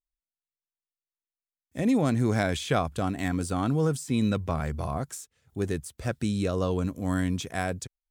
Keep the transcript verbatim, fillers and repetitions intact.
Anyone who has shopped on Amazon will have seen the buy box with its peppy yellow and orange ad to